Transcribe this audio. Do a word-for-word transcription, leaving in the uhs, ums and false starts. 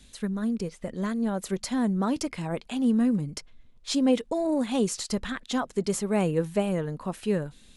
Reminded that Lanyard's return might occur at any moment, she made all haste to patch up the disarray of veil and coiffure.